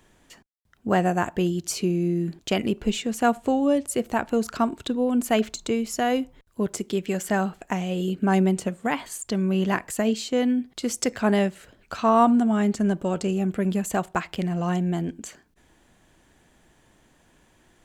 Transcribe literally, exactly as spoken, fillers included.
whether that be to gently push yourself forwards if that feels comfortable and safe to do so, or to give yourself a moment of rest and relaxation, just to kind of calm the mind and the body and bring yourself back in alignment.